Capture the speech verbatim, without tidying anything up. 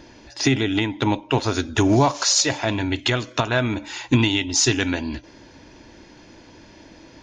tilelli n tmeṭṭut d ddwa qessiḥen mgal ṭṭlam n yinselmen.